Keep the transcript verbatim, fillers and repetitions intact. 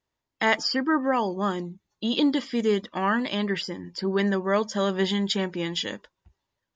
At Super Brawl one, Eaton defeated Arn Anderson to win the World Television Championship.